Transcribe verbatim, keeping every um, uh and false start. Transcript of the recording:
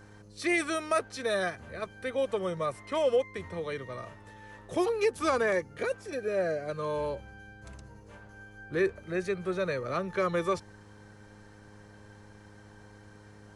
シーズンマッチね、やっていこうと思います。今日持っていった方がいいのかな。今月はね、ガチでね、あのレ、レジェンドじゃねえわ、ランカー目指し